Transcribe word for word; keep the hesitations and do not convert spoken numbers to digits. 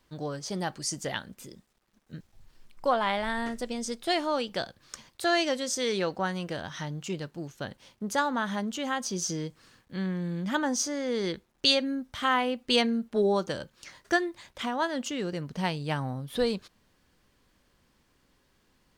国现在不是这样子。嗯，过来啦，这边是最后一个，最后一个就是有关那个韩剧的部分，你知道吗？韩剧它其实，嗯，他们是边拍边播的，跟台湾的剧有点不太一样哦，所以。